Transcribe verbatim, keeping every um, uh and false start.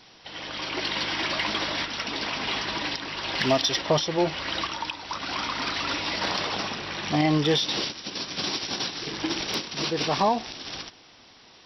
as much as possible, and just a bit of a hole.